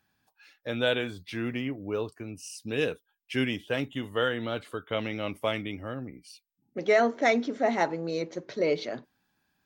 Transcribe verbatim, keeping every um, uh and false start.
and that is Judy Wilkins Smith. Judy, thank you very much for coming on Finding Hermes. Miguel, thank you for having me. It's a pleasure.